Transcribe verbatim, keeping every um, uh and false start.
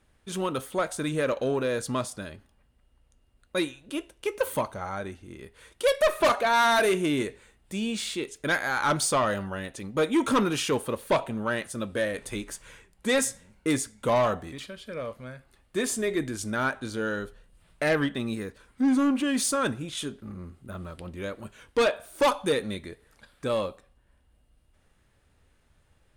He just wanted to flex that he had an old ass Mustang. Like, get get the fuck out of here. Get the fuck out of here. These shits, and I, I, I'm sorry I'm ranting, but you come to the show for the fucking rants and the bad takes. This is garbage. Get your shit off, man. This nigga does not deserve everything he has. He's M J's son. He should. Mm, I'm not going to do that one. But fuck that nigga. Dog.